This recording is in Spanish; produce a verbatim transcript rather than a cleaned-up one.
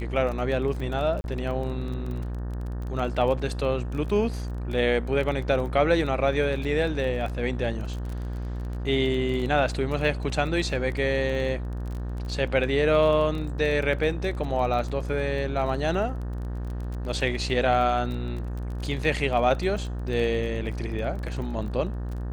porque claro, no había luz ni nada. Tenía un, un altavoz de estos Bluetooth, le pude conectar un cable y una radio del Lidl de hace veinte años. Y nada, estuvimos ahí escuchando y se ve que se perdieron de repente como a las doce de la mañana. No sé si eran quince gigavatios de electricidad, que es un montón.